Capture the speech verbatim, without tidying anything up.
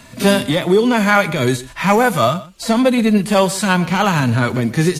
Uh, yeah, we all know how it goes. However, somebody didn't tell Sam Callahan how it went, because it's